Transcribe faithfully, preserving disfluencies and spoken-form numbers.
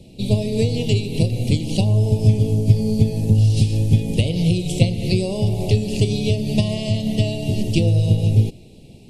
Voi really took his soul. Then he sent me off to see a manager.